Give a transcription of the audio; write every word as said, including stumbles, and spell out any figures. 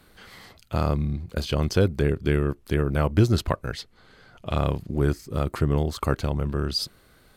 Um, as John said, they're they're they're now business partners uh, with uh, criminals, cartel members,